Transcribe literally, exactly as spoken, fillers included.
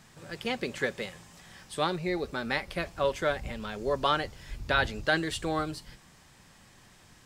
a camping trip in. So I'm here with my MacCat Ultra and my War Bonnet, dodging thunderstorms.